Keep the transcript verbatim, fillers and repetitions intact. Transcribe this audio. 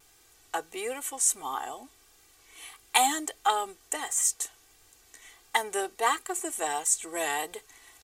a beautiful smile, and a vest. And the back of the vest read,